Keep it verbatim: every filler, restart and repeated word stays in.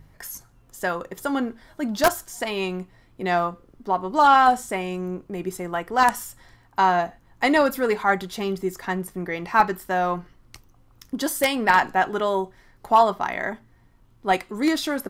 So if someone, like just saying, you know, blah, blah, blah, saying, maybe say like less. Uh, I know it's really hard to change these kinds of ingrained habits though. Just saying that, that little qualifier, like reassures the